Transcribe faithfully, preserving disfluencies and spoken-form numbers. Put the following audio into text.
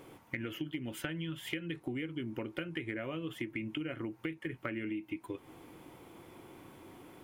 En los últimos años se han descubierto importantes grabados y pinturas rupestres paleolíticos.